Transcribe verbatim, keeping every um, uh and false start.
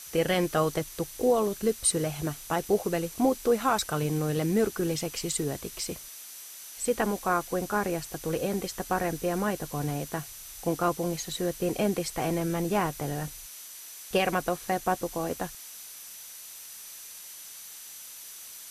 Rentoutettu kuollut lypsylehmä tai puhveli muuttui haaskalinnuille myrkylliseksi syötiksi. Sitä mukaan kuin karjasta tuli entistä parempia maitokoneita, kun kaupungissa syötiin entistä enemmän jäätelöä, kermatoffee-patukoita